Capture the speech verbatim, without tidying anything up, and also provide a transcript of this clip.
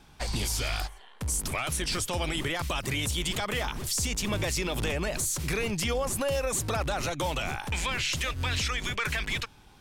Пятница. С двадцать шестого ноября по третьего декабря в сети магазинов ДНС грандиозная распродажа года. Вас ждет большой выбор компьютеров.